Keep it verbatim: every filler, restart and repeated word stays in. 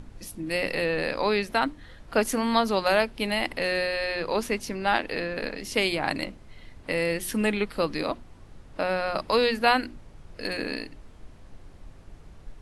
Şimdi e, o yüzden kaçınılmaz olarak yine e, o seçimler e, şey yani e, sınırlı kalıyor. E, o yüzden e,